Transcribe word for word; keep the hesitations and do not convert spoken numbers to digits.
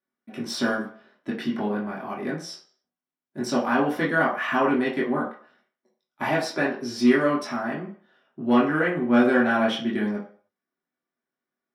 can serve the people in my audience. And so I will figure out how to make it work. I have spent zero time wondering whether or not I should be doing the